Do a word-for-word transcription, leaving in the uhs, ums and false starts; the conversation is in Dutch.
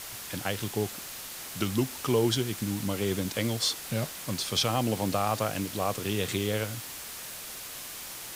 En eigenlijk ook de loop closen, ik noem het maar even in het Engels. Ja. Want het verzamelen van data en het laten reageren.